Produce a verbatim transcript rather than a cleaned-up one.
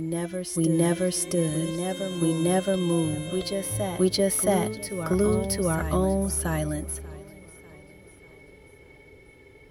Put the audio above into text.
Never stood. We never stood. We never moved. We never moved. We just sat. We just sat, glued to our, glued own, to our own silence.